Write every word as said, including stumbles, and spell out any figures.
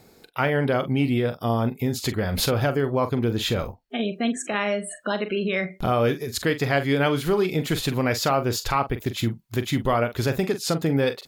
Ironed Out Media on Instagram. So Heather, welcome to the show. Hey, thanks guys. Glad to be here. Oh, it's great to have you. And I was really interested when I saw this topic that you that you brought up, because I think it's something that